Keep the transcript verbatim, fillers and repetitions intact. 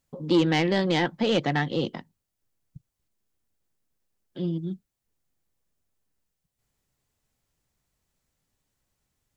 ดีไหมเรื่องเนี้ยพระเอกกับนางเอกอ่ะอืม